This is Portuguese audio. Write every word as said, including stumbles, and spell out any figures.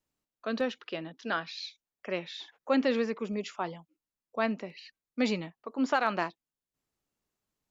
Quando tu és pequena, tu nasces, cresces. Quantas vezes é que os miúdos falham? Quantas? Imagina, para começar a andar.